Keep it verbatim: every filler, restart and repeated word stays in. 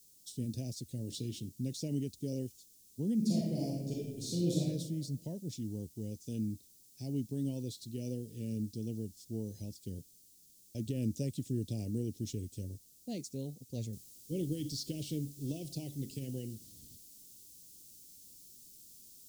fantastic conversation. Next time we get together, we're going to talk about the SOTAS I S Vs and partners you work with and how we bring all this together and deliver it for healthcare. Again, thank you for your time. Really appreciate it, Cameron. Thanks, Bill. A pleasure. What a great discussion. Love talking to Cameron.